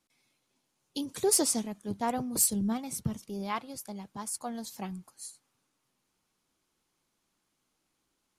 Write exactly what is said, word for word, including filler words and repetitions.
Incluso se reclutaron musulmanes partidarios de la paz con los francos.